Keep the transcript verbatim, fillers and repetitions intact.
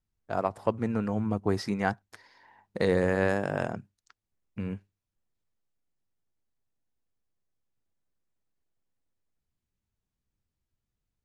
على اعتقاد منه ان هم كويسين يعني. آه... مم.